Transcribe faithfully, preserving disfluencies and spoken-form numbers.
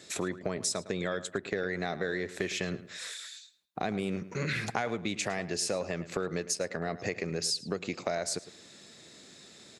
three point something yards per carry, not very efficient. I mean, I would be trying to sell him for a mid-second round pick in this rookie class.